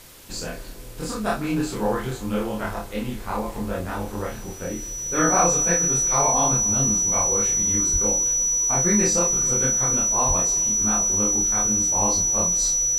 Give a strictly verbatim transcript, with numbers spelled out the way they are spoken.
sect. Doesn't that mean the sororitas will no longer have any power from their now heretical faith? They're about as effective as power-armored nuns without worshipping you as a god. I bring this up because I don't have enough bar fights to keep them out of the local taverns, bars, and pubs.